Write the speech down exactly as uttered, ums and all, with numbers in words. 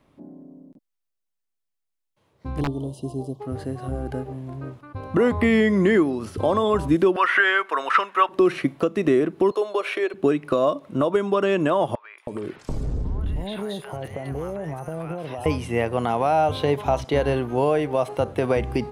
Breaking news! Honours দ্বিতীয় বর্ষে প্রমোশনপ্রাপ্ত শিক্ষার্থীদের প্রথম বর্ষের পরীক্ষা নভেম্বরে নেওয়া হবে। এখন আবার সেই ফার্স্ট ইয়ারের বই বস্তাতে বাইর করতে